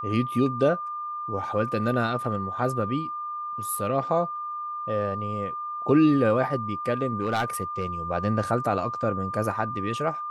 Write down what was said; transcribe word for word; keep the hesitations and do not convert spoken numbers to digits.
اليوتيوب ده، وحاولت ان انا افهم المحاسبة بيه. الصراحة يعني كل واحد بيتكلم بيقول عكس التاني، وبعدين دخلت على اكتر من كذا حد بيشرح